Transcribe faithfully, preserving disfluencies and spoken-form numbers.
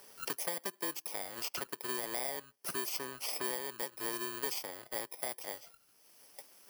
The carpet bridge car is typically a loud, piercing, shrill but grating whistle or pawpaw.